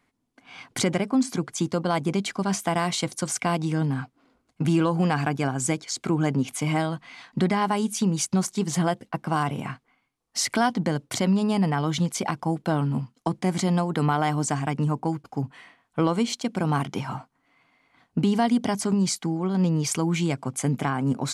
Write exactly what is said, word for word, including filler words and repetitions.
Před rekonstrukcí to byla dědečkova stará ševcovská dílna. Výlohu nahradila zeď z průhledných cihel, dodávající místnosti vzhled akvária. Sklad byl přeměněn na ložnici a koupelnu, otevřenou do malého zahradního koutku, loviště pro Mardyho. Bývalý pracovní stůl nyní slouží jako centrální